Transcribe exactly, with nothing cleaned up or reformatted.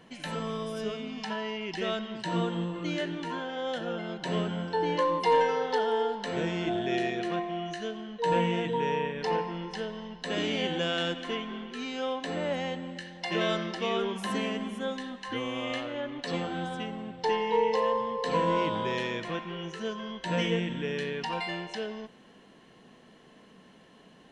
Xuân nay gần cồn tiên giờ, cồn tiên giờ. Cây lệ vật dâng, cây lệ vật dâng, cây là tình yêu mến. Đoàn con xin dâng tiên, con xin tiên. Cây lệ vật dâng, cây lệ vật dâng.